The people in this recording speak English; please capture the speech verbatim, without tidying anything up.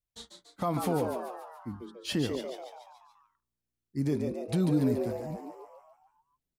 come forth, chill. He didn't do anything.